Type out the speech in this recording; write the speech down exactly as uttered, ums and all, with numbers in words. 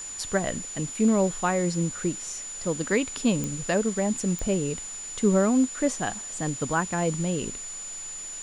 spread, and funeral fires increase, till the great king, without a ransom paid, to her own Crissa sent the black-eyed maid.